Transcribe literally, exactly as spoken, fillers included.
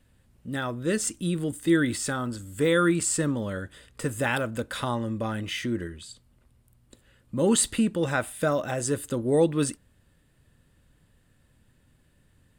Now, this evil theory sounds very similar to that of the Columbine shooters. Most people have felt as if the world was